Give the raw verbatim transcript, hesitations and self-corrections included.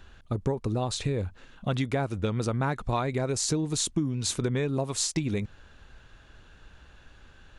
I brought the last here, and you gathered them as a magpie gathers silver spoons for the mere love of stealing.